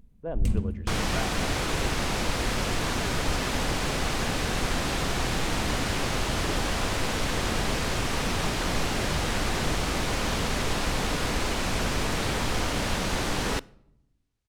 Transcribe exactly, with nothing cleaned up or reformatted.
Then the villagers came back.